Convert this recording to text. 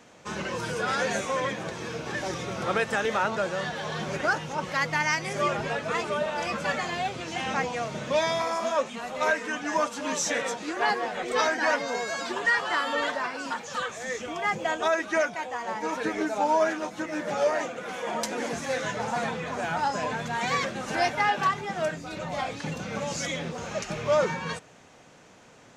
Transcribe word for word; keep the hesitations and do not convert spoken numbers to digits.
Hombre, estoy animando yo. Catalanes y catalanes y un español. Oh, Aigen, you watching this shit? Y una andaluza ahí. Una andaluza catalana. Look at me boy, look at me boy. Vete al barrio a dormirte ahí.